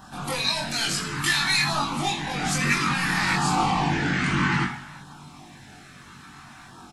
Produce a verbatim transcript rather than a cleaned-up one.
Pelotas, que viva el fútbol, señores.